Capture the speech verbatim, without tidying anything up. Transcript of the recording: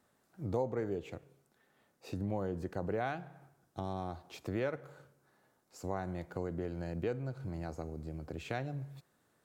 Добрый вечер. седьмое декабря, четверг. С вами «Колыбельная бедных». Меня зовут Дима Трещанин.